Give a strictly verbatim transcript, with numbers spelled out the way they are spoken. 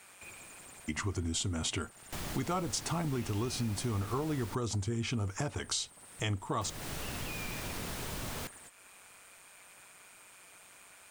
with a new semester. We thought it's timely to listen to an earlier presentation of ethics and cross